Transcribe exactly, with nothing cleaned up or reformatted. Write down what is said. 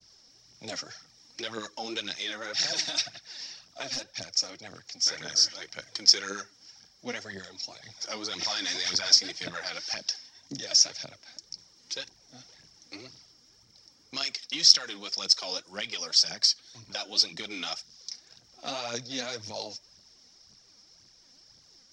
Never. Never owned an, you never had a pet? I've had pets. I would never consider, nice. like, consider... Whatever you're implying. I wasn't implying anything. I was asking if you ever had a pet. Yes, I've had a pet. That's it? Yeah. Mm-hmm. Mike, you started with, let's call it, regular sex. Mm-hmm. That wasn't good enough. Uh, yeah, I evolved